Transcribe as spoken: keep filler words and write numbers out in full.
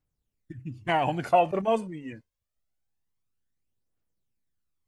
Ya onu kaldırmaz mı?